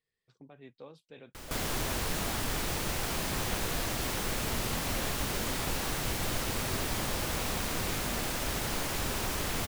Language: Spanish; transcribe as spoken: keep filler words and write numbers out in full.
Compartir todos, pero